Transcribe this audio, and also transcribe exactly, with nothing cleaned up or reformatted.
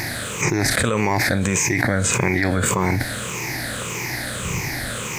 Just kill him off in this sequence and you'll be fine.